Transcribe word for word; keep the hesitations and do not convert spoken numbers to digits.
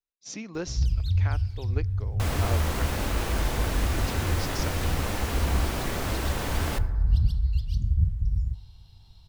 See list of Catholico